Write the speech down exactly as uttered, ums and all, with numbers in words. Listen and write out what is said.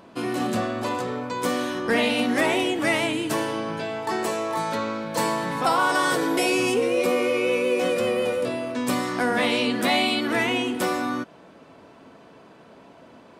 Rain, rain, rain, fall on me. Rain, rain, rain.